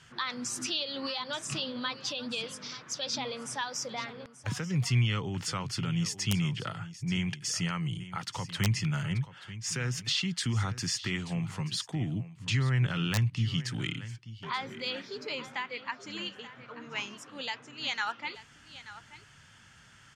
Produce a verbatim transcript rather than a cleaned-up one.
And still, we are not seeing much changes, especially in South Sudan. A seventeen-year-old South Sudanese teenager named Siami at COP twenty-nine says she too had to stay home from school during a lengthy heat wave. As the heat wave started, actually, it, we were in school, actually, in our country.